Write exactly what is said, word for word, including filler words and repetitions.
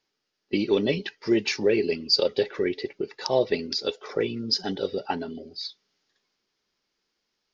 The ornate bridge railings are decorated with carvings of cranes and other animals.